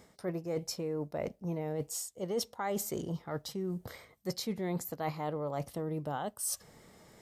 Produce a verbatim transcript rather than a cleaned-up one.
pretty good too, but you know, it's, it is pricey. Our two, the two drinks that I had were like thirty bucks.